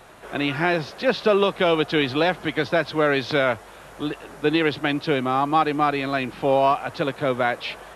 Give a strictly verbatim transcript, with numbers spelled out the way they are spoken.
And he has just a look over to his left because that's where his uh, the nearest men to him are. Marty Marty in lane four, Attila Kovac